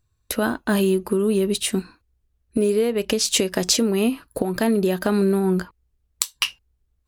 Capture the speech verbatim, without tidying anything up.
Twa ahaiguru y'ebicu nireebeka ekicweka kimwe kwonka niryaka munonga.